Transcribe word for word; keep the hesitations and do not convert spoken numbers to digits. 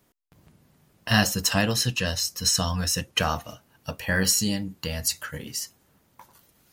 As the title suggests, the song is a java, a Parisian dance craze.